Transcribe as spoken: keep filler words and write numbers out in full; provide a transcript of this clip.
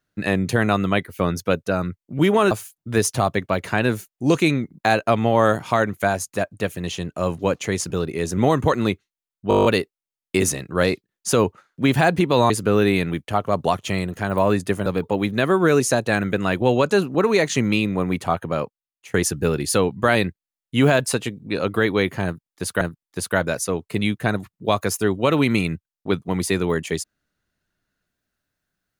and turned on the microphones. But um, we wanted off this topic by kind of looking at a more hard and fast de- definition of what traceability is, and more importantly, what it isn't, right? So we've had people on traceability and we've talked about blockchain and kind of all these different of it, but we've never really sat down and been like, well, what does what do we actually mean when we talk about traceability? So Brian, you had such a, a great way to kind of describe describe that. So can you kind of walk us through what do we mean with when we say the word traceability?